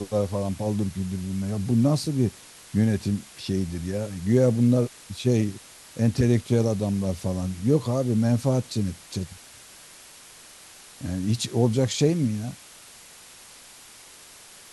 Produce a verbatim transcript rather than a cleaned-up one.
yapıyorlar falan paldır küldür bilmem. Ya bu nasıl bir yönetim şeyidir ya? Güya bunlar şey entelektüel adamlar falan. Yok abi menfaatçi. Yani hiç olacak şey mi ya?